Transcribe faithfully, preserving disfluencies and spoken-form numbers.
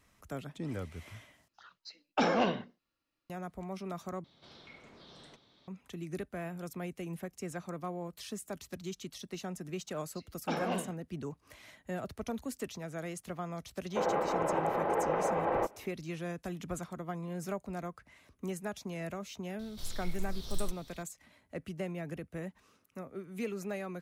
Doktorze. Dzień dobry. Na Pomorzu na chorobę, czyli grypę, rozmaite infekcje, zachorowało trzysta czterdzieści trzy tysiące dwieście osób. To są dane sanepidu. Od początku stycznia zarejestrowano czterdzieści tysięcy infekcji. Sanepid twierdzi, że ta liczba zachorowań z roku na rok nieznacznie rośnie. W Skandynawii podobno teraz epidemia grypy. No, wielu znajomych